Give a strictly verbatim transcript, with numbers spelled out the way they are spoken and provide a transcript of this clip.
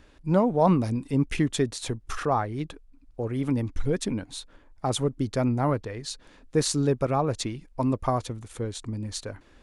No one then imputed to pride or even impertinence, as would be done nowadays, this liberality on the part of the First Minister.